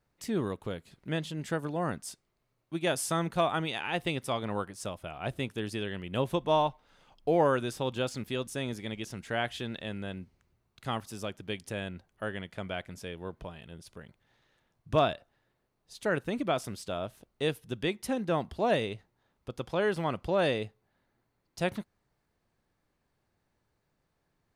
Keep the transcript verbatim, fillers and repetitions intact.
Two, real quick. Mention Trevor Lawrence. We got some call. I mean, I think it's all going to work itself out. I think there's either going to be no football or this whole Justin Fields thing is going to get some traction, and then conferences like the Big Ten are going to come back and say, we're playing in the spring. But start to think about some stuff. If the Big Ten don't play, but the players want to play, technically,